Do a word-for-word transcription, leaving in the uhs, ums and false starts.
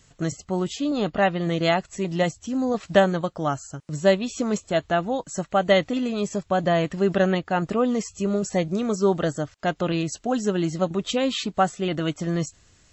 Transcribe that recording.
получения правильной реакции для стимулов данного класса. В зависимости от того, совпадает или не совпадает выбранный контрольный стимул с одним из образов, которые использовались в обучающей последовательности.